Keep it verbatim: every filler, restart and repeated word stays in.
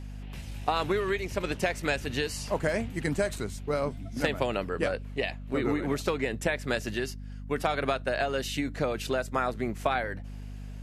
Um, we were reading some of the text messages. Okay, you can text us. Well, same phone number, yeah. but yeah, we, we, we're still getting text messages. We're talking about the L S U coach Les Miles being fired.